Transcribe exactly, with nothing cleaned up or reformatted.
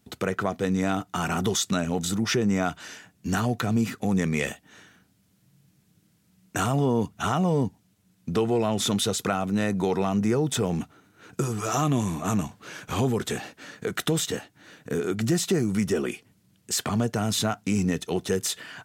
Od prekvapenia a radostného vzrušenia na okamih onemie. Haló, haló, dovolal som sa správne Gorlandiovcom. Áno, áno, hovorte. Kto ste? Kde ste ju videli? Spamätá sa i hneď otec